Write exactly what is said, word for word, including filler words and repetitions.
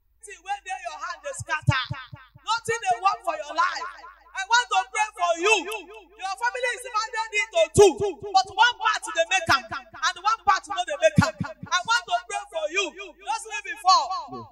When there your hand is scattered. Nothing they work for your life. I want to pray for you. Your family is divided into two, but one part they make up, and one part not they make up. I want to pray for you. Just live before.